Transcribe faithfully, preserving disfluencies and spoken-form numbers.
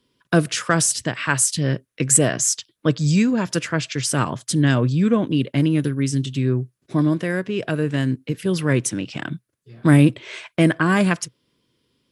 of trust that has to exist. Like you have to trust yourself to know you don't need any other reason to do hormone therapy other than it feels right to me, Kim. Yeah. Right. And I have to